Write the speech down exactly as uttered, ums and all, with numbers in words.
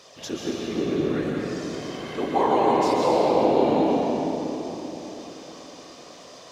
To the human race, the world's law.